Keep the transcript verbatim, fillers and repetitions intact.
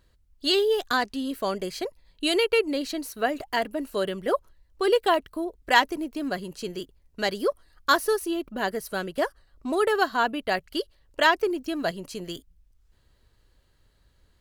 AARDE foundation United nations world urban ఫోరమ్లో పులికాట్కు ప్రాతినిధ్యం వహించింది మరియు అసోసియేట్ భాగస్వామిగా మూడవ హాబిటాట్కి ప్రాతినిధ్యం వహించింది.